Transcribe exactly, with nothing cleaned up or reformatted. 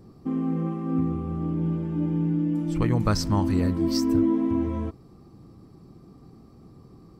Soyons bassement réalistes.